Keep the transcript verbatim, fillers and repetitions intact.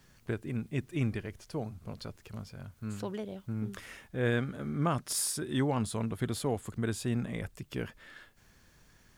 Det blir ett, in, ett indirekt tvång på något sätt kan man säga. Mm. Så blir det, ja. Mm. Mm. Eh, Mats Johansson, då, filosof och medicinetiker.